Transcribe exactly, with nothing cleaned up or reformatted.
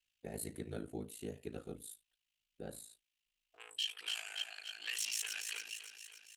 بحيث الجبنة اللي فوق تسيح كده خلص. بس شكلها لذيذة الأكلة دي.